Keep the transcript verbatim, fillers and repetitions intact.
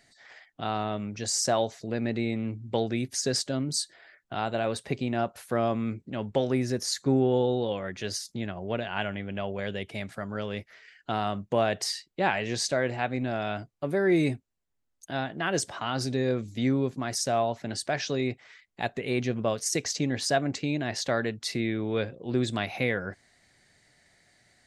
um, just self-limiting belief systems uh, that I was picking up from, you know, bullies at school, or just, you know, what, I don't even know where they came from really. Um, but yeah, I just started having a, a very, uh, not as positive view of myself. And especially at the age of about sixteen or seventeen, I started to lose my hair.